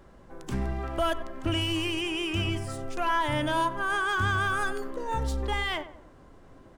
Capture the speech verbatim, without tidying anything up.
But please try and understand